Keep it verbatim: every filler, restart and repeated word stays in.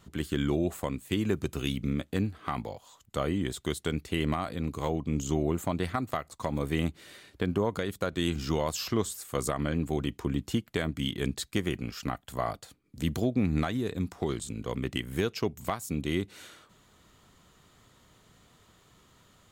Lo von viele Betrieben in Hamburg. Da ist just ein Thema in Groden Sohl von der Handwerkskomme weh, denn dort greift da die Jors Schluss versammeln, wo die Politik der Bi int Geweden schnackt ward. Wie brugen neue Impulsen, damit die Wirtschaft wassen die